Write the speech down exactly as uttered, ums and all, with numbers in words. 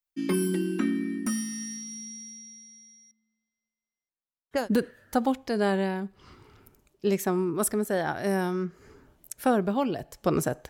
Du, ta bort det där, liksom, vad ska man säga, förbehållet på något sätt.